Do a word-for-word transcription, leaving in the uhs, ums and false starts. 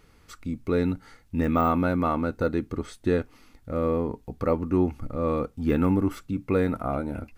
ruský plyn nemáme, máme tady prostě opravdu jenom ruský plyn a nějak